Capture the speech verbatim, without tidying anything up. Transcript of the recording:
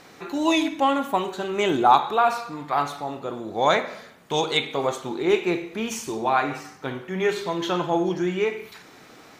કોઈ પણ ફંક્શનને લાપ્લાસ ટ્રાન્સફોર્મ કરવું હોય તો એક તો વસ્તુ એ કે પીસવાઇઝ કન્ટિન્યુઅસ ફંક્શન હોવું જોઈએ,